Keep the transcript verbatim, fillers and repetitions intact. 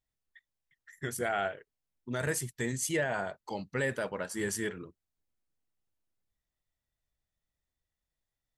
O sea, una resistencia completa, por así decirlo.